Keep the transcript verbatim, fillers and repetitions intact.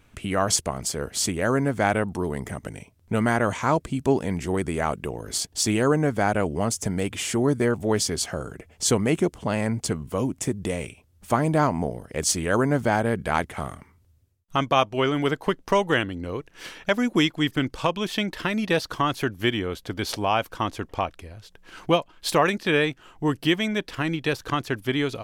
P R sponsor, Sierra Nevada Brewing Company. No matter how people enjoy the outdoors, Sierra Nevada wants to make sure their voice is heard. So make a plan to vote today. Find out more at sierra nevada dot com. I'm Bob Boylan with a quick programming note. Every week we've been publishing Tiny Desk concert videos to this live concert podcast. Well, starting today, we're giving the Tiny Desk concert videos a